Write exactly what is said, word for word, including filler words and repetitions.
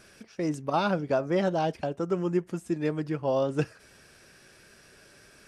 Fez Barbie, cara? Verdade, cara. Todo mundo ia pro cinema de rosa.